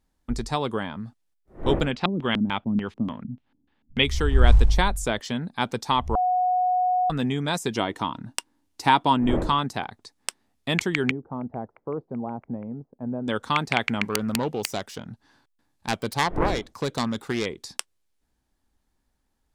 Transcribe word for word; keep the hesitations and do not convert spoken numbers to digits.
To Telegram. Open a Telegram app on your phone. Make sure you're at the chat section at the top right on the new message icon. Tap on New Contact. Enter your new contact's first and last names and then their contact number in the mobile section. At the top right, click on the Create.